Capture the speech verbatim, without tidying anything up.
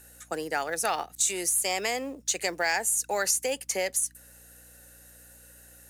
twenty dollars off. Choose salmon, chicken breasts, or steak tips